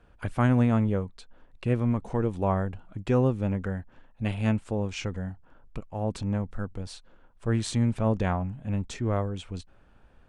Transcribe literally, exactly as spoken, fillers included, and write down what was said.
I finally unyoked, gave him a quart of lard, a gill of vinegar, and a handful of sugar, but all to no purpose, for he soon fell down, and in two hours was